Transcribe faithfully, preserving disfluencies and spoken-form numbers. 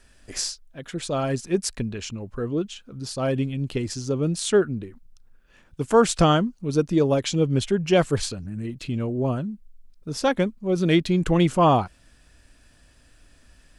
exercised its conditional privilege of deciding in cases of uncertainty. The first time was at the election of Mister Jefferson in eighteen oh one. The second was in eighteen twenty-five.